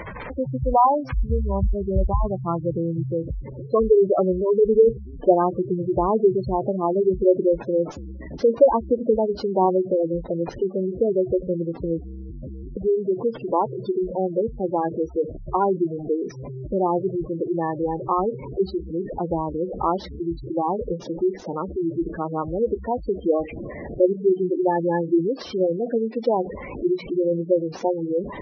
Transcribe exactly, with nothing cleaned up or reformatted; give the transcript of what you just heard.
Se titulares tinham mostra delegada a causa do M P. São desde a menor deles, gerar continuidade e deixar a tornada de sua direção. Sempre a atividade tindável pela nossa mosquita inicial da sua direção. Günde Şubat iki bin on beş Pazartesi ay günündeyiz. Terazi dizinde ilerleyen ay, eşitlik, adalet, aşk, ilişkiler, estetik, sanat ve ilgili kavramlara dikkat çekiyor. Barış dizinde ilerleyen Venüs şiirine kavuşacak. İlişkilerimize ruhsal uyum,